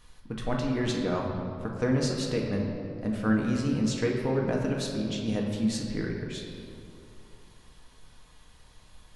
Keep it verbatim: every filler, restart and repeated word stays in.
But twenty years ago, for clearness of statement and for an easy and straightforward method of speech, he had few superiors.